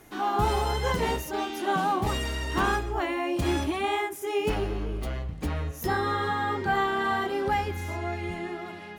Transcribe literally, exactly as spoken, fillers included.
Oh, the mistletoe hung where you can see. Somebody waits for you.